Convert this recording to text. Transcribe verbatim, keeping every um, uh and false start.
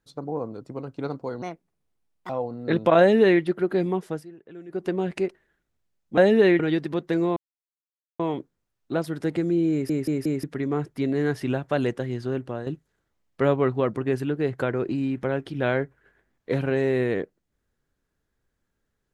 Eso tampoco, tipo, no quiero tampoco irme a El un... pádel de ir yo creo que es más fácil. El único tema es que pádel de ir, bueno, yo tipo tengo la suerte de que mis, mis- mis primas tienen así las paletas y eso del pádel para poder jugar, porque eso es lo que es caro y para alquilar es re,